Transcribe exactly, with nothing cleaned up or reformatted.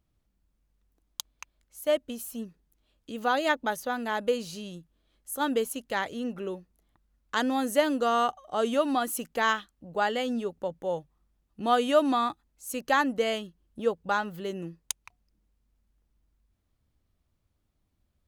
Sepisi ivoire akpasoanga beji sombe sika inglo anonzengo oyomo sika gwale nyokpopo moyomo sikande nyokpa mvlenu.